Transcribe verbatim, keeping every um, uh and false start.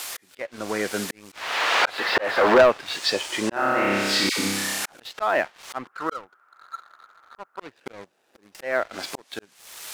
could get in the way of them being a success, a relative success between now and the season. And Steyr, I'm thrilled, properly thrilled that he's there, and I spoke to